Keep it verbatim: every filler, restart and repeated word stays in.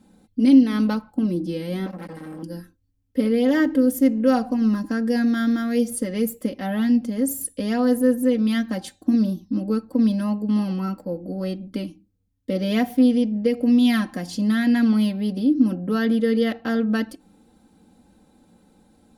n'ennamba kkumi gye yayambalanga. Perera atuusiddwako mu maka ga maama we Celeste Arantes eyawezezza emyaka kikumi mu gw'ekkumi n'ogumu omwaka oguwedde. Pere yafiiridde ku myaka kinaana mu ebiri mu ddwaliro lya Albert